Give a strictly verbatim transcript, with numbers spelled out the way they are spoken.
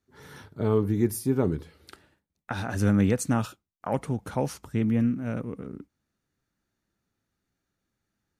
Äh, wie geht's dir damit? Also wenn wir jetzt nach Autokaufprämien äh,